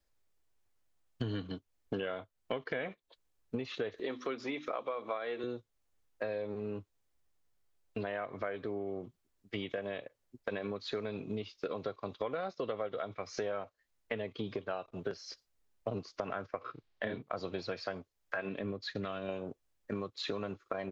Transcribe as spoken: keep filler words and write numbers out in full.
Mhm. Ja, okay. Nicht schlecht. Impulsiv, aber weil, ähm, naja, weil du wie deine, deine Emotionen nicht unter Kontrolle hast oder weil du einfach sehr energiegeladen bist und dann einfach, ähm, also wie soll ich sagen, deinen emotionalen, emotionenfreien